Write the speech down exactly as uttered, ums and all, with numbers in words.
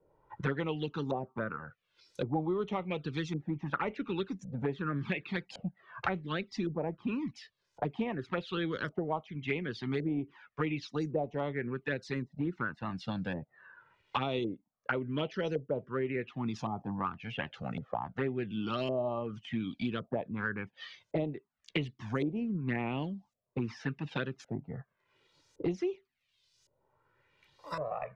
they're going to look a lot better. Like when we were talking about division features, I took a look at the division. I'm like, I can't, I'd like to, but I can't. I can't, especially after watching Jameis, and maybe Brady slayed that dragon with that Saints defense on Sunday. I I would much rather bet Brady at twenty-five than Rodgers at twenty-five. They would love to eat up that narrative. And is Brady now a sympathetic figure? Is he? Oh, I